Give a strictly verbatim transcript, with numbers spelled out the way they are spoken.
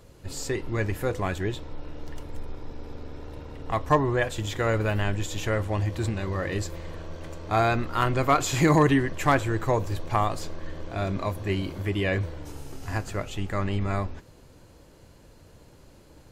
see where the fertilizer is. I'll probably actually just go over there now just to show everyone who doesn't know where it is. Um, and I've actually already tried to record this part um, of the video. I had to actually go on email